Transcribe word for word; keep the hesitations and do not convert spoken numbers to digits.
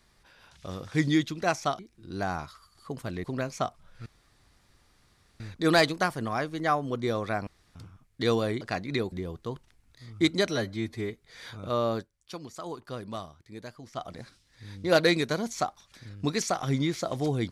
Ờ, hình như chúng ta sợ là không phải là không đáng sợ. Điều này chúng ta phải nói với nhau một điều rằng điều ấy cả những điều điều tốt. Ít nhất là như thế. Ờ, trong một xã hội cởi mở thì người ta không sợ nữa. Nhưng ở đây người ta rất sợ. Một cái sợ hình như sợ vô hình.